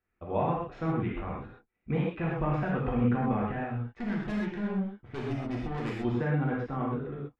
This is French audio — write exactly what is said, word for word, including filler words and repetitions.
Avoir sans vous les prendre. Mais quand vous pensez à votre premier compte bancaire, tu sais, dans le temps à l'école, vous faisiez des fois des grosses scènes dans notre temps-là.